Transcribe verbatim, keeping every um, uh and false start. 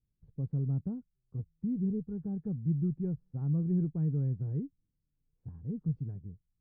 पसलमा त कति धेरै प्रकारका विद्युतीय सामग्रीहरू पाइदो रहेछ है। साह्रै खुसी लाग्यो।